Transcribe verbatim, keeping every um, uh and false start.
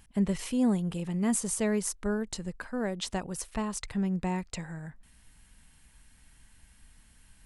and the feeling gave a necessary spur to the courage that was fast coming back to her.